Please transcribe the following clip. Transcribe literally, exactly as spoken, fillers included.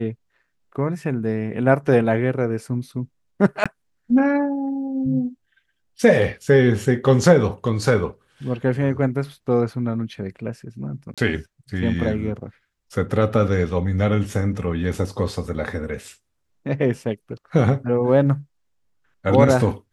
¿Cuál es el de El arte de la guerra de Sun Tzu? No. Sí, sí, sí, concedo, concedo. Porque al fin de cuentas, pues, todo es una lucha de clases, ¿no? Sí, Entonces, sí, siempre hay guerra. se trata de dominar el centro y esas cosas del ajedrez. Exacto. Pero bueno, ahora, Ernesto,